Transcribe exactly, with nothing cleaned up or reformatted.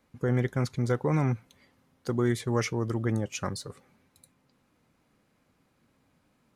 По американским законам, то, боюсь, у вашего друга нет шансов.